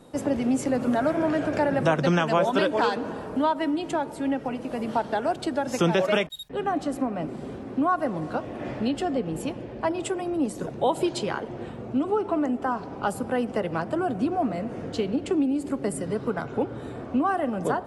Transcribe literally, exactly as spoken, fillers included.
Despre demisiile dumnealor, în momentul în care le Dar vor depune. Momentan, nu avem nicio acțiune politică din partea lor, ci doar declarații. În acest moment, nu avem încă nicio demisie a niciunui ministru oficial. Nu voi comenta asupra interimatelor din moment ce niciun ministru P S D până acum nu a renunțat